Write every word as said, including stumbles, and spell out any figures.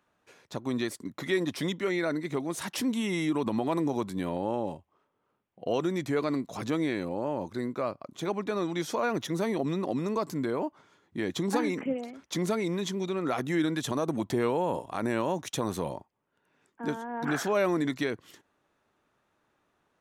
자꾸 이제 그게 이제 중이 병이라는 게 결국은 사춘기로 넘어가는 거거든요. 어른이 되어가는 과정이에요. 그러니까 제가 볼 때는 우리 수아 양 증상이 없는 없는 것 같은데요. 예, 증상이 아, 그래. 증상이 있는 친구들은 라디오 이런데 전화도 못 해요. 안 해요. 귀찮아서. 근데, 아. 근데 수아 양은 이렇게